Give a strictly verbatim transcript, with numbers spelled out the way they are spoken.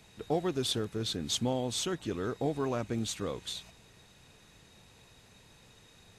over the surface in small circular overlapping strokes.